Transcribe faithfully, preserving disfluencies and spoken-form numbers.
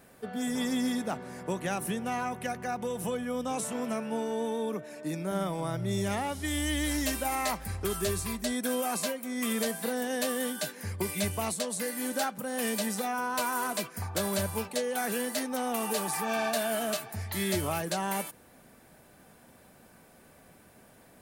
Bebida, porque afinal o que acabou foi o nosso namoro e não a minha vida. Tô decidido a seguir em frente. O que passou serviu de aprendizado. Não é porque a gente não deu certo que vai dar